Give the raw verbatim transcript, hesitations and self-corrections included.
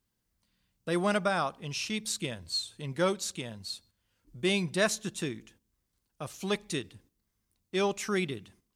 They went about in sheepskins, in goatskins, being destitute, afflicted, ill-treated,